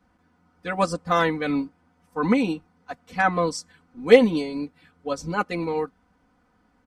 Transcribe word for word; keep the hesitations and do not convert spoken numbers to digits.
There was a time when, for me, a camel's whinnying was nothing more